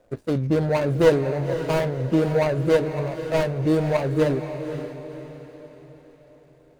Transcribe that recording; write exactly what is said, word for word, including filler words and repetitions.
Je fais demoiselle one more time, demoiselle one more time, demoiselle.